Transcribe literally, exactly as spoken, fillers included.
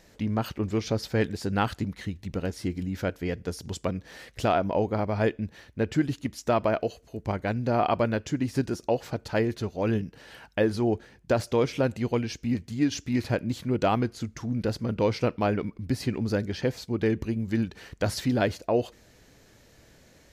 die Macht- und Wirtschaftsverhältnisse nach dem Krieg, die bereits hier geliefert werden. Das muss man klar im Auge behalten. Natürlich gibt es dabei auch Propaganda, aber natürlich sind es auch verteilte Rollen. Also, dass Deutschland die Rolle spielt, die es spielt, hat nicht nur damit zu tun, dass man Deutschland mal ein bisschen um sein Geschäftsmodell bringen will, das vielleicht auch.